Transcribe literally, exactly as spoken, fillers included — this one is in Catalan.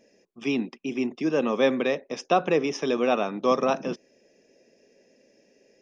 vint i vint-i-u de novembre està previst celebrar a Andorra el